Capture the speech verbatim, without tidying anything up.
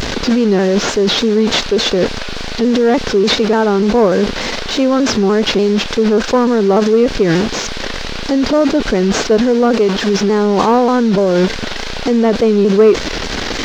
to be noticed as she reached the ship, and directly she got on board, she once more changed to her former lovely appearance, and told the prince that her luggage was now all on board, and that they need wait